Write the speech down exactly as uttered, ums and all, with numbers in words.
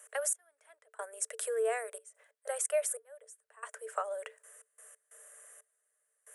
I was so intent upon these peculiarities that I scarcely noticed the path we followed.